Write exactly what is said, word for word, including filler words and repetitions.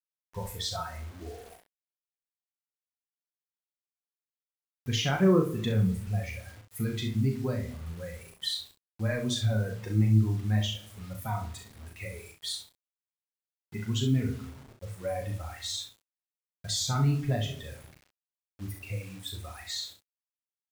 prophesying war. The shadow of the dome of pleasure floated midway on the waves, where was heard the mingled measure from the fountain in the caves. It was a miracle of rare device, a sunny pleasure dome with caves of ice.